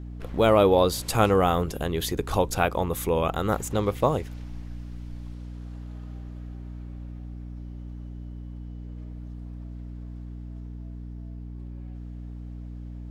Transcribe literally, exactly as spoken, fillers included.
where I was, turn around, and you'll see the cog tag on the floor, and that's number five.